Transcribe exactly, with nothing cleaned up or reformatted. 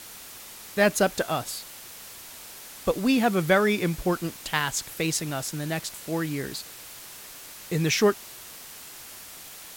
That's up to us. But we have a very important task facing us in the next four years. In the short